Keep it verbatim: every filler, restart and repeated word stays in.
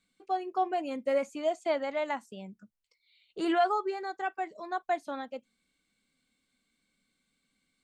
tipo de inconveniente, decide ceder el asiento. Y luego viene otra per- una persona que